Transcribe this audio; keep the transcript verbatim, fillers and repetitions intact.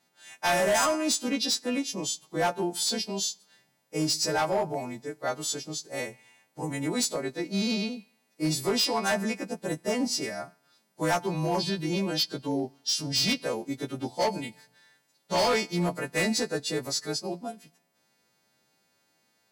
а реална историческа личност, която всъщност е изцелявала болните, която всъщност е променила историята и е извършила най-великата претенция, която може да имаш като служител и като духовник. Той има претенцията, че е възкръснал от мъртвите.